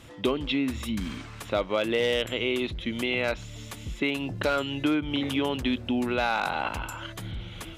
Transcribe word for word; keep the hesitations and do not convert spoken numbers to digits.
dont Jay-Z. Sa valeur est estimée à cinquante-deux millions de dollars.